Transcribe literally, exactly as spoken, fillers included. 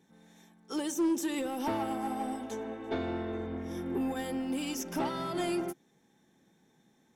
Listen to your heart when he's calling.